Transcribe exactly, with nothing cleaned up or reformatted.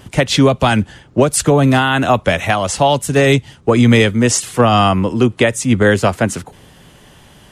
catch you up on what's going on up at Halas Hall today, what you may have missed from Luke Getsy, Bears offensive coordinator.